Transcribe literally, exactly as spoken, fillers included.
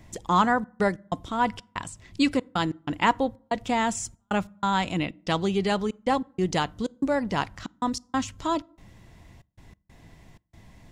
on our Bergamo podcast. You can find them on Apple Podcasts, Spotify, and at w w w dot bloomberg dot com slash podcast.